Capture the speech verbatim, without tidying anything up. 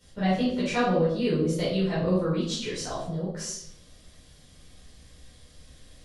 But I think the trouble with you is that you have overreached yourself, Nilks.